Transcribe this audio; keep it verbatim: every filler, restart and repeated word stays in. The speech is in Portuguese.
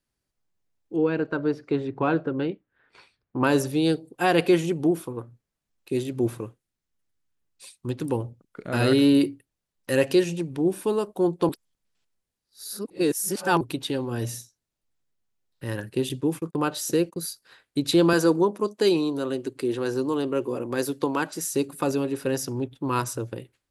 Ou era talvez queijo de coalho também. Mas vinha. Ah, era queijo de búfala. Queijo de búfala. Muito bom. Caraca. Aí era queijo de búfala com tomate. Esse estava o que tinha mais. Era queijo de búfala, tomates secos e tinha mais alguma proteína além do queijo, mas eu não lembro agora. Mas o tomate seco fazia uma diferença muito massa, velho.